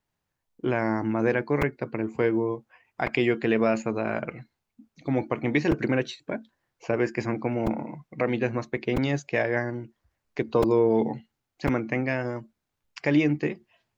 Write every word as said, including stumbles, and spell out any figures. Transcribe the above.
la madera correcta para el fuego, aquello que le vas a dar, como para que empiece la primera chispa, sabes que son como ramitas más pequeñas que hagan que todo se mantenga caliente